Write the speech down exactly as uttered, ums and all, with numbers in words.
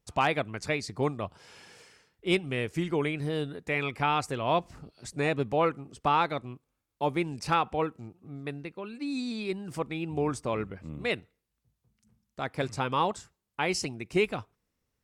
spiker den med tre sekunder. Ind med field goal enheden. Daniel Carr stiller op, snappet bolden, sparker den, og vinden tager bolden. Men det går lige inden for den ene målstolpe. Mm. Men der er kaldt timeout. Icing the kicker.